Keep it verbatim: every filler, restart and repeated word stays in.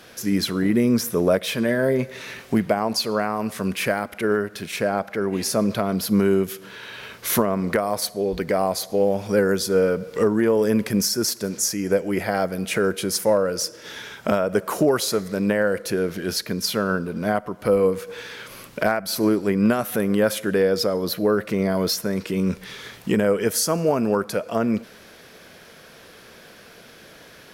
These readings, the lectionary, we bounce around from chapter to chapter. We sometimes move from gospel to gospel. There's a, a real inconsistency that we have in church as far as uh, the course of the narrative is concerned. And apropos of absolutely nothing, yesterday as I was working, I was thinking, you know, if someone were to un